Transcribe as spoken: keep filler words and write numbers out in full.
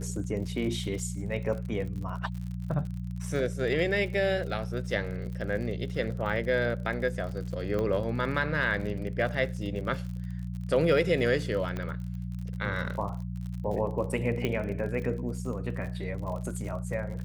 时间去学习那个编码。是是，因为那个老实讲，可能你一天花一个半个小时左右，然后慢慢啊，你你不要太急，你慢，总有一天你会学完的嘛。啊，哇，我我我今天听了你的这个故事，我就感觉哇，我自己好像